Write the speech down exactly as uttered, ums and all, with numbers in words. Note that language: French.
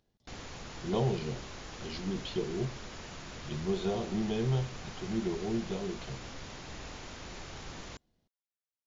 Lange a joué Pierrot et Mozart lui-même a tenu le rôle d'Arlequin.